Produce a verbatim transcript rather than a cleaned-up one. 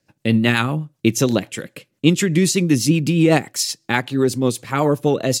And now it's electric. Introducing the Z D X, Acura's most powerful S